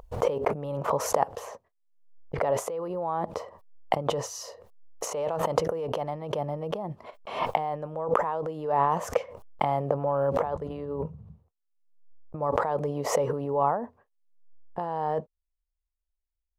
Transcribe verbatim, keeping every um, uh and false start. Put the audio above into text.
take meaningful steps. You've got to say what you want and just say it authentically again and again and again. And the more proudly you ask and the more proudly you more proudly you say who you are, uh,